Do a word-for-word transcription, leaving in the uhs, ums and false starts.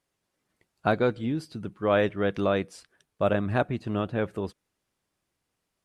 I got used to the bright red lights, but I'm happy to not have those